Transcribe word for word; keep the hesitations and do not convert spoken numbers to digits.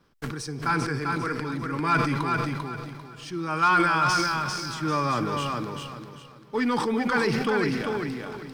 representantes del cuerpo diplomático, ciudadanas y ciudadanos. Hoy nos convoca la historia.